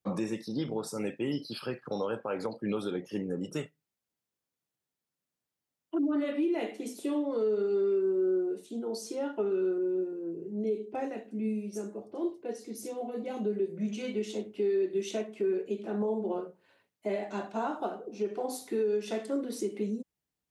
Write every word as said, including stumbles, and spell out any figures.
déséquilibre au sein des pays qui ferait qu'on aurait par exemple une hausse de la criminalité? À mon avis, la question euh, financière euh, n'est pas la plus importante parce que si on regarde le budget de chaque, de chaque État membre euh, à part, je pense que chacun de ces pays